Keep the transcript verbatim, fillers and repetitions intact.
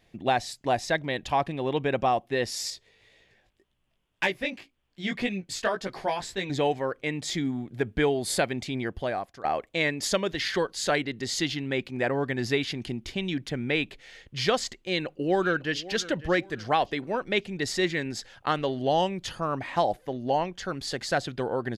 last last segment talking a little bit about this. I think you can start to cross things over into the Bills' seventeen-year playoff drought and some of the short-sighted decision-making that organization continued to make just in order to just to break the drought. They weren't making decisions on the long-term health, the long-term success of their organization.